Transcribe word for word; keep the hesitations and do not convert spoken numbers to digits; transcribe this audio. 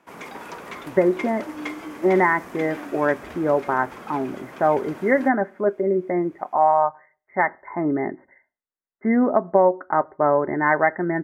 vacant, inactive, or a P O box only. So if you're going to flip anything to all check payments, do a bulk upload, and I recommend